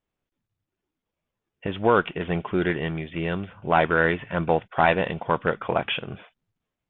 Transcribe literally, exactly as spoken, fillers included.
His work is included in museums, libraries, and both private and corporate collections.